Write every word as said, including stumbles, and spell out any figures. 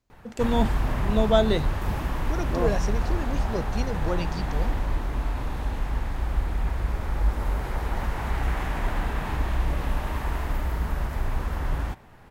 Esto no, no vale. Bueno, pero no. La selección de México tiene un buen equipo.